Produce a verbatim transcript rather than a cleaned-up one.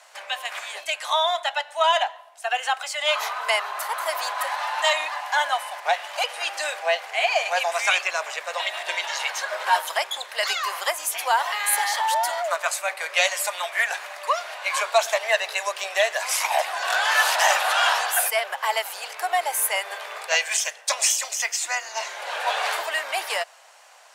Toute ma famille. T'es grand, t'as pas de poils, ça va les impressionner. Même très très vite. On a eu un enfant. Ouais. Et puis deux. Ouais. Et, ouais, et bon, on puis... va s'arrêter là. J'ai pas dormi depuis deux mille dix-huit. Un vrai couple avec de vraies histoires, ça change tout. Je m'aperçois que Gaël est somnambule. Quoi? Et que je passe la nuit avec les Walking Dead. Ils s'aiment à la ville comme à la scène. Vous avez vu cette tension sexuelle là? Pour le meilleur.